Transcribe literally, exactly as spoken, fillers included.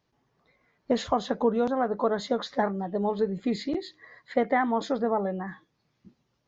És força curiosa la decoració externa de molts edificis, feta amb ossos de balena.